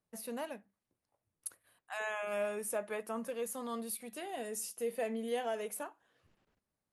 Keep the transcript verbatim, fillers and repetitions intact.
nationale. Euh, ça peut être intéressant d'en discuter euh, si tu es familière avec ça.